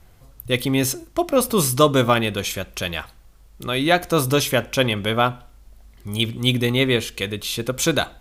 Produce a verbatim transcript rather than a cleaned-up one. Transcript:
jakim jest po prostu zdobywanie doświadczenia. No i jak to z doświadczeniem bywa, nigdy nie wiesz, kiedy ci się to przyda.